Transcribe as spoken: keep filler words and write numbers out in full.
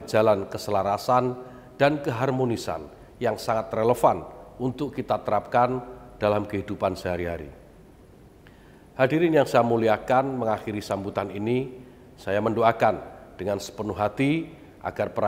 jalan keselarasan dan keharmonisan yang sangat relevan untuk kita terapkan dalam kehidupan sehari-hari. Hadirin yang saya muliakan, mengakhiri sambutan ini, saya mendoakan dengan sepenuh hati agar